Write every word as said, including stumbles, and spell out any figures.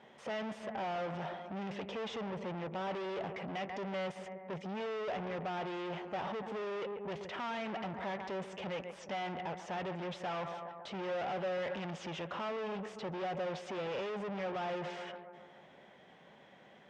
sense of unification within your body, a connectedness with you and your body that hopefully with time and practice can extend outside of yourself to your other anesthesia colleagues, to the other C A As in your life,